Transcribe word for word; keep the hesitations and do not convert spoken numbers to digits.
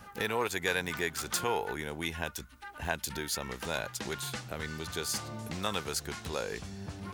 in order to get any gigs at all, you know, we had to had to do some of that, which, I mean, was just, none of us could play.